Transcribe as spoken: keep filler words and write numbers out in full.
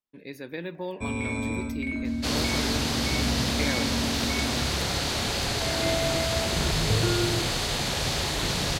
is available on longevity in North America.